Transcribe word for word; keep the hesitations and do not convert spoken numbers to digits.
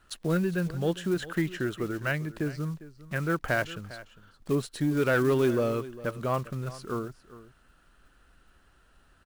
Splendid and tumultuous creatures with their magnetism and their passions, those two that I really love, have gone from this earth.